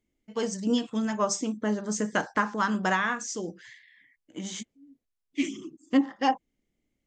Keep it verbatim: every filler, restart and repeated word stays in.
Depois vinha com um negocinho para você ta tatuar no braço. Gen